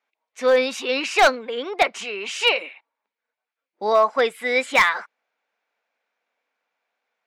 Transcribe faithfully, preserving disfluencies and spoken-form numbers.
遵循圣灵的指示，我会撕下